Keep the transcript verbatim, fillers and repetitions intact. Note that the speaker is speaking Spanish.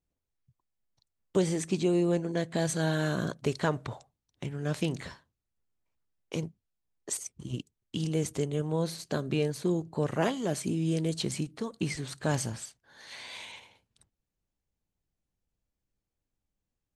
Pues es que yo vivo en una casa de campo, en una finca. En- sí, y les tenemos también su corral, así bien hechecito, y sus casas.